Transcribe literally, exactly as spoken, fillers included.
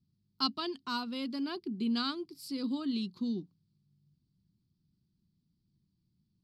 अपन आवेदनक दिनांक सेहो लिखू।